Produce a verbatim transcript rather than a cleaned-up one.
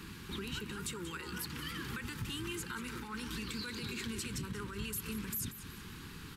করি, সেটা হচ্ছে oils. But the thing is, আমি অনেক ইউটিউবার থেকে শুনেছি যাদের অয়েলি স্কিন, বাট